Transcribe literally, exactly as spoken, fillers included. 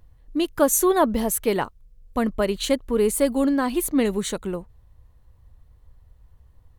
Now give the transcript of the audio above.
मी कसून अभ्यास केला पण परीक्षेत पुरेसे गुण नाहीच मिळवू शकलो.